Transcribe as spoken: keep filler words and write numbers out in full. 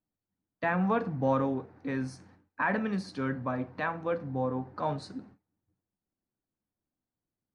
Tamworth Borough is administered by Tamworth Borough Council.